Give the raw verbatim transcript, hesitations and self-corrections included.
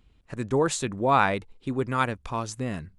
Had the door stood wide, he would not have paused then.